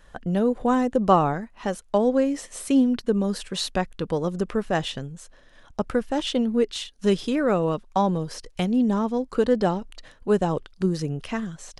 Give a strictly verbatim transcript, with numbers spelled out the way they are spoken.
know why the bar has always seemed the most respectable of the professions, a profession which the hero of almost any novel could adopt without losing caste.